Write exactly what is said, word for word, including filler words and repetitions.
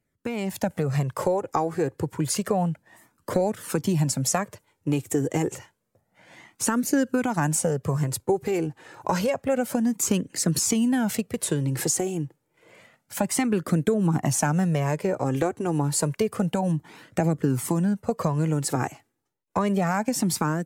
Bagefter blev han kort afhørt på politigården. Kort, fordi han som sagt nægtede alt. Samtidig blev der renset på hans bopæl, og her blev der fundet ting, som senere fik betydning for sagen. For eksempel kondomer af samme mærke og lotnummer som det kondom, der var blevet fundet på Kongelundsvej. Og en jakke, som svarede